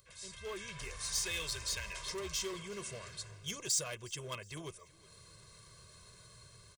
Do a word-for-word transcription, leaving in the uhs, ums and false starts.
Employee gifts, sales incentives, trade show uniforms. You decide what you want to do with them.